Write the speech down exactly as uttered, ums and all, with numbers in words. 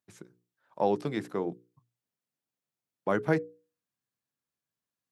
있어요. 아 어떤 게 있을까요? 말파이